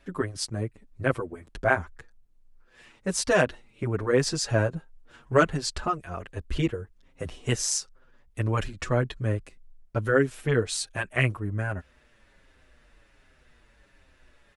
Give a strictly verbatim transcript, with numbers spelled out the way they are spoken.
The green snake never winked back. Instead, he would raise his head, run his tongue out at Peter, and hiss in what he tried to make a very fierce and angry manner.